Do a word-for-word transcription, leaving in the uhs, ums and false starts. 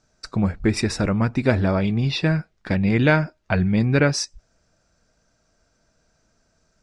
como especias aromáticas la vainilla, canela, almendras